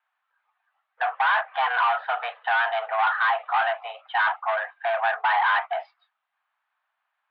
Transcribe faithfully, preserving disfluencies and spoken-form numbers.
The bark can also be turned into a high-quality charcoal favored by artists.